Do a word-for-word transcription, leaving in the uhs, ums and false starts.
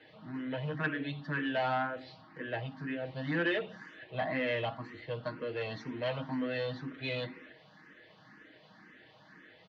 Imagino que habéis visto en las, en las historias anteriores la, eh, la posición tanto de sus manos como de sus pies.